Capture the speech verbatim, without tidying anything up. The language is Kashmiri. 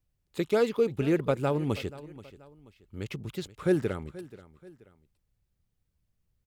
ژےٚ کیٛاز گوے بلیڈ بدلاوُن مٔشتھ؟ مےٚ چھ بٕتھس پھٔلۍ درامٕتۍ۔